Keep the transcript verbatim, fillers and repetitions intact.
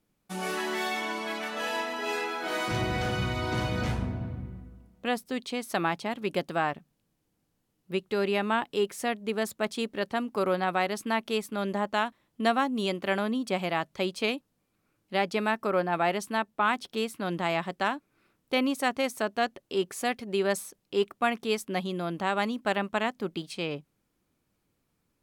પ્રસ્તુત છે સમાચાર વિગતવાર. વિક્ટોરિયામાં એકસઠ દિવસ પછી પ્રથમ કોરોના વાયરસના કેસ નોંધાતા નવા નિયંત્રણોની જાહેરાત થઈ છે. રાજ્યમાં કોરોના વાયરસના પાંચ કેસ નોંધાયા હતા. તેની સાથે સતત એકસઠ દિવસ એક પણ કેસ નહીં નોંધાવાની પરંપરા તૂટી છે.